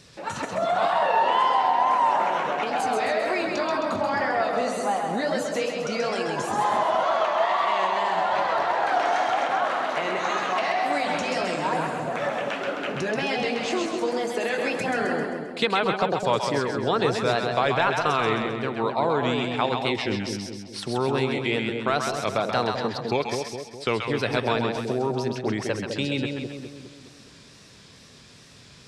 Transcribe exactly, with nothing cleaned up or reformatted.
into every dark corner of his real estate dealings. And, and every dealing, demanding truthfulness at every turn. Kim, I have a couple thoughts here. One is that by that time, there were already allegations swirling in the press about Donald Trump's books. So here's a headline in Forbes in twenty seventeen.